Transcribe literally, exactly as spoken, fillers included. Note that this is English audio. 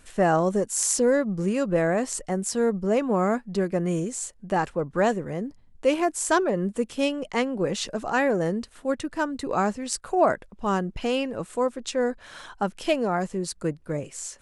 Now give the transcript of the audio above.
fell that Sir Bleoberis and Sir Blamor Durganis, that were brethren, they had summoned the King Anguish of Ireland for to come to Arthur's court upon pain of forfeiture of King Arthur's good grace.